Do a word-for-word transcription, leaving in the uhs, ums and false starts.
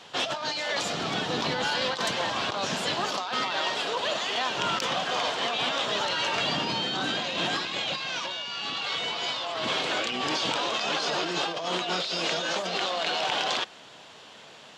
Some of yours, the yours do like, oh, see, we're five miles. Yeah. Yeah, we're really